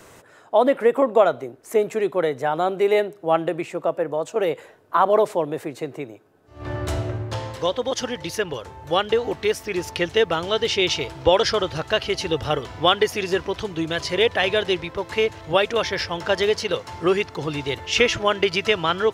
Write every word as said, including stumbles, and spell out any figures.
অনেক রেকর্ড গড়ার দিন, সেঞ্চুরি করে জানান দিলেন ওয়ানডে বিশ্বকাপের বছরে আবারও ফর্মে ফিরছেন তিনি। গত বছরের ডিসেম্বর ওয়ানডে ও টেস্ট সিরিজ খেলতে বাংলাদেশে এসে বড়সড় ধাক্কা খেয়েছিল ভারত। ওয়ানডে সিরিজের প্রথম দুই ম্যাচ হেরে টাইগারদের বিপক্ষে হোয়াইট ওয়াশের শঙ্কা জেগেছিল রোহিত কোহলিদের। শেষ ওয়ানডে জিতে মান